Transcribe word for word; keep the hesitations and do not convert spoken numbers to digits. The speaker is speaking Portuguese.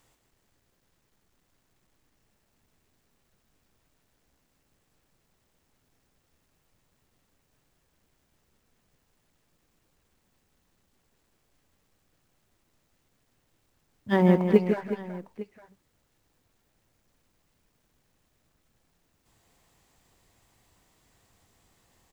réplica.